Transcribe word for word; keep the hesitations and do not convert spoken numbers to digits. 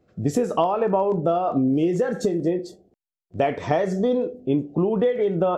This is all about the major changes that has been included in the